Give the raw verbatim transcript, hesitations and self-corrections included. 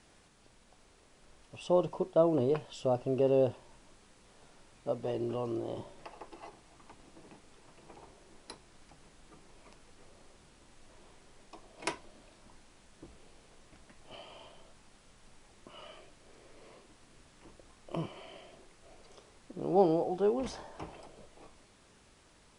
I've sort of cut down here so I can get a, a bend on there. And one what we'll do is